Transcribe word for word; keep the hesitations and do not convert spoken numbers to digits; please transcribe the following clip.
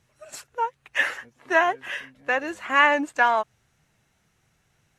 That, that is hands down